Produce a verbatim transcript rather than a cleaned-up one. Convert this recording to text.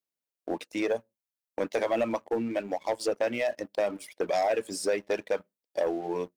وكتيرة. وانت كمان لما تكون من محافظة تانية انت مش بتبقى عارف ازاي تركب او